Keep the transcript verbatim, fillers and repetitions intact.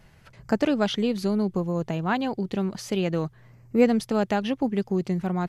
которые вошли в зону ПВО Тайваня утром в среду. Ведомство также публикует информацию